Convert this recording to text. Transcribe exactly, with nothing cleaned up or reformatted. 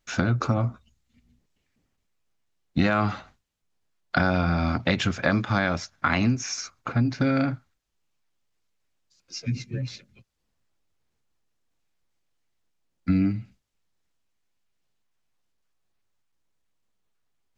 Völker. Ja, äh, Age of Empires eins könnte tatsächlich. Hm.